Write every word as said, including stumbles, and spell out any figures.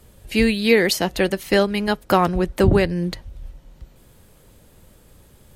Few years after the filming of Gone with the Wind.